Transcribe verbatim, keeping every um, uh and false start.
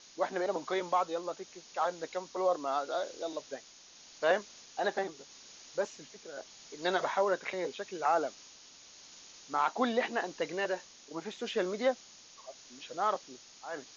واحنا بقينا بنقيم بعض، يلا تك عندك كام فولور مع يلا في ده، فاهم؟ انا فاهم ده، بس الفكره ان انا بحاول اتخيل شكل العالم مع كل اللي احنا انتجناه ده ومفيش سوشيال ميديا، مش هنعرف نتعامل.